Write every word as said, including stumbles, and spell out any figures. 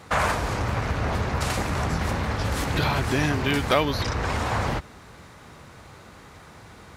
God damn, dude, that was